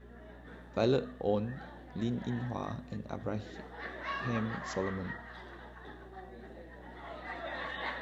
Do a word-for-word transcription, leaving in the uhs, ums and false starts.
Violet Oon, Linn in Hua, and Abraham Solomon.